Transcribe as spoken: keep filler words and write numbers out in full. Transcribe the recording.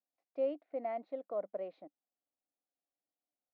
State financial corporation.